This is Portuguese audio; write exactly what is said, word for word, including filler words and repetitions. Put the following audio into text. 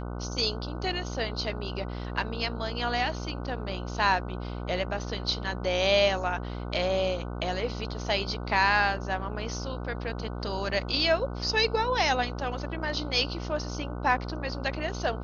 Sim, que interessante, amiga. A minha mãe, ela é assim também, sabe? Ela é bastante na dela, é, ela evita sair de casa, é uma mãe super protetora. E eu sou igual ela, então eu sempre imaginei que fosse esse impacto mesmo da criação.